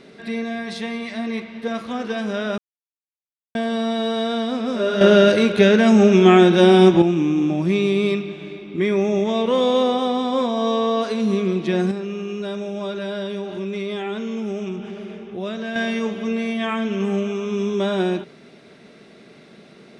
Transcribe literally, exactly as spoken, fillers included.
شيئا اتخذها أولئك لهم عذاب مهين من ورائهم جهنم ولا يغني عنهم ولا يغني عنهم ما